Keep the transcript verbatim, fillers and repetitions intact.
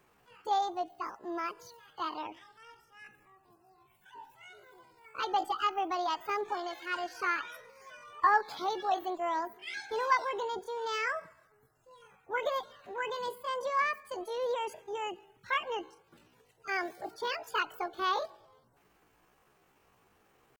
David felt much better. I bet you everybody at some point has had a shot. Okay, boys and girls, you know what we're gonna do now? We're gonna we're gonna send you off to do your your partner um champ checks, okay?